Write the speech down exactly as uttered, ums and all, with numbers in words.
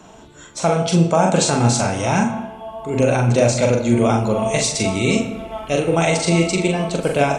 Salam jumpa bersama saya, Bruder Andreas Garut Yudo Anggono S C Y, dari Rumah S C Y Cipinang Cepeda,